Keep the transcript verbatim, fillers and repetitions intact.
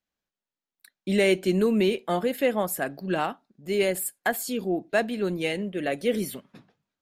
Il a été nommé en référence à Gula, déesse assyro-babylonienne de la guérison.